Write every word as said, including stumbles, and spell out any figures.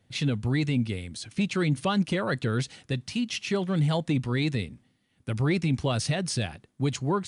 of breathing games featuring fun characters that teach children healthy breathing. The Breathing Plus headset, which works